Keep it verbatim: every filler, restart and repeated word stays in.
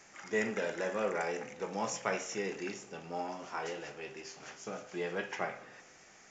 then the level right the more spicier it is the more higher level it is so we ever tried